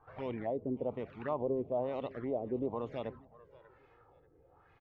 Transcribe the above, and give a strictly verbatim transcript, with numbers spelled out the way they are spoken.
तो न्याय तंत्र पे पूरा भरोसा है और अभी आगे भी भरोसा रख